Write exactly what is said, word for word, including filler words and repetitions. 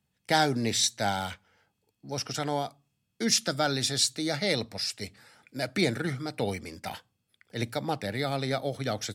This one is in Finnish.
käynnistää, voisiko sanoa ystävällisesti ja helposti, pienryhmätoiminta. Eli materiaali ja ohjaukset